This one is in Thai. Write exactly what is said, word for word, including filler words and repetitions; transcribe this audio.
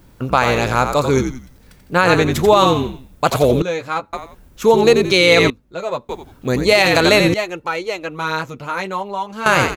มันไปนะครับก็คือน่าจะเป็นช่วงปฐมเลยครับช่วงเล่นเกมแล้วก็แบบเหมือนแย่งกันเล่นแย่งกันไปแย่งกันมาสุดท้ายน้องร้องไห้